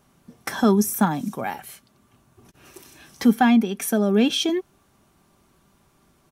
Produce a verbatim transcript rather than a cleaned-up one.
cosine graph. To find the acceleration,